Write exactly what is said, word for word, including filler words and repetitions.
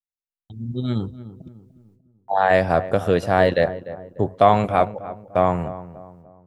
อืมใช่ครับก็คือใช่เลยถูกต้องครับถูกต้อง